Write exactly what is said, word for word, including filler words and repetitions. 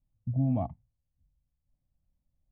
goma.